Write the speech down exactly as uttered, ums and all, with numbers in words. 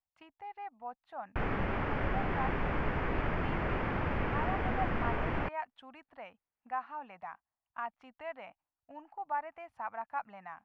ᱪᱤᱛᱟᱹᱨ ᱨᱮ ᱵᱚᱪᱪᱚᱱ ᱦᱟᱨᱟ ᱢᱟᱪᱮᱫ ᱨᱮᱭᱟᱜ ᱪᱩᱨᱤᱛ ᱨᱮᱭ ᱜᱟᱦᱟᱣ ᱞᱮᱫᱟ ᱟᱨ ᱪᱤᱛᱟᱹᱨ ᱨᱮ ᱩᱱᱠᱩ ᱵᱟᱨᱮᱛᱮ ᱥᱟᱵ ᱨᱟᱠᱟᱵ ᱞᱮᱱᱟ ᱾